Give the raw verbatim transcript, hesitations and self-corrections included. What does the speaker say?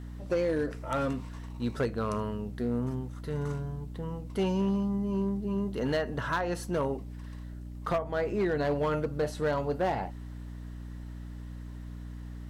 there, um, you play gong, doom, doom, doom, ding, ding, ding, and that highest note caught my ear, and I wanted to mess around with that.